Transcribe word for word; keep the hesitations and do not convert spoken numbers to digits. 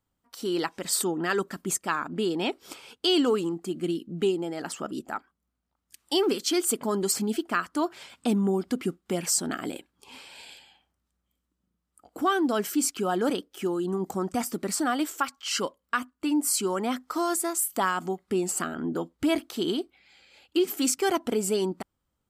che la persona lo capisca bene e lo integri bene nella sua vita. Invece il secondo significato è molto più personale. Quando ho il fischio all'orecchio in un contesto personale faccio attenzione a cosa stavo pensando, perché il fischio rappresenta